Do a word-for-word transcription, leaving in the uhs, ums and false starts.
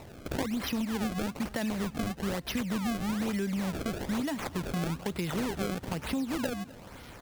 Tradition d'Iris Baltista American qui a tué début juillet le lion Fossil, spécimen protégé aux fractions Zedab.